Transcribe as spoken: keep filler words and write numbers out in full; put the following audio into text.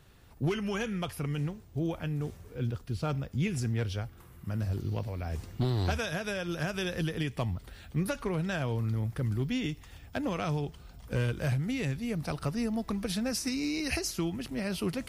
والمهم أكثر منه هو أنه الاقتصادنا يلزم يرجع منها الوضع العادي. مم. هذا هذا هذا اللي يطمن. نذكره هنا ونكملوا به أنه راهو الأهمية هذه متاع القضية ممكن برشا ناس يحسوا مش ما يحسوش، لكن